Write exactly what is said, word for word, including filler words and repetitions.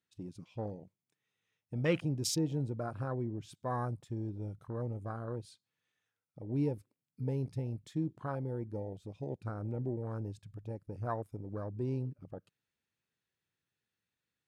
as a whole. In making decisions about how we respond to the coronavirus, uh, we have maintained two primary goals the whole time. Number one is to protect the health and the well-being of our